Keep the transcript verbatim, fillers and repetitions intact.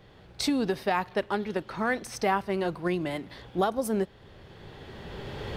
to the fact that under the current staffing agreement, levels in the